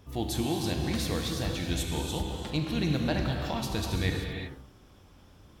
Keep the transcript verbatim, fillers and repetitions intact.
Full tools and resources at your disposal, including the medical cost estimator.